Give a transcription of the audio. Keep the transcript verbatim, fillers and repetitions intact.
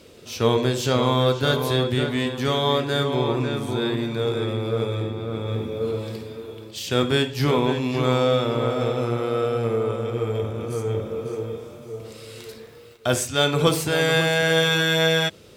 شام شهادت بی بی جانمون زینب، شب جمعه اصلا حسین